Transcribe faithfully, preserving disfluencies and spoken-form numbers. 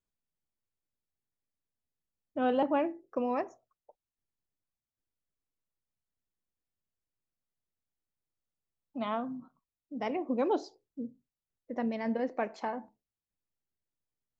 Hola Juan, ¿cómo vas? Nada, dale, juguemos. Yo también ando desparchado.